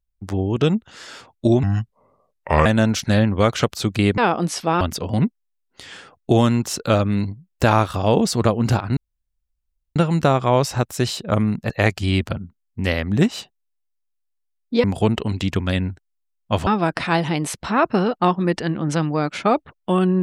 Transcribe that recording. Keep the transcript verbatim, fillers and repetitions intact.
wurden, um einen schnellen Workshop zu geben. Ja, und zwar One's Own. Und ähm, daraus oder unter anderem daraus hat sich ähm, ergeben, nämlich ja. rund um die Domain of war Karl-Heinz Pape auch mit in unserem Workshop und